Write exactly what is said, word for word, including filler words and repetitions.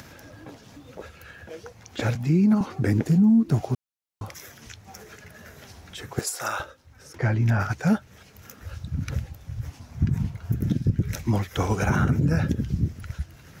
Giardino ben tenuto, c'è questa scalinata molto grande,